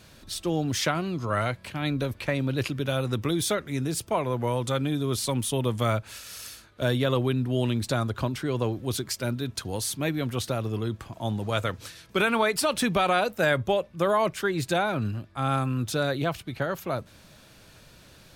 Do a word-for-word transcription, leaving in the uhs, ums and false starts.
Storm Chandra kind of came a little bit out of the blue. Certainly in this part of the world, I knew there was some sort of uh, uh, yellow wind warnings down the country, although it was extended to us. Maybe I'm just out of the loop on the weather. But anyway, it's not too bad out there, but there are trees down, and uh, you have to be careful out there.